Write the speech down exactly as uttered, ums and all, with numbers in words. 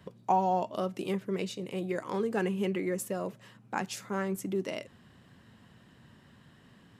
all of the information, and you're only going to hinder yourself by trying to do that.